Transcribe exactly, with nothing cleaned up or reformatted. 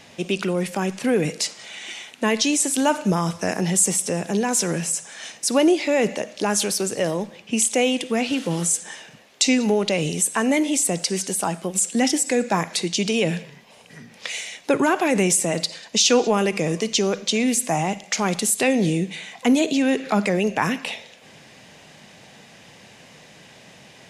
may be glorified through it. Now Jesus loved Martha and her sister and Lazarus. So when he heard that Lazarus was ill, he stayed where he was two more days. And then he said to his disciples, "Let us go back to Judea." "But Rabbi," they said, "a short while ago the Jews there tried to stone you, and yet you are going back?"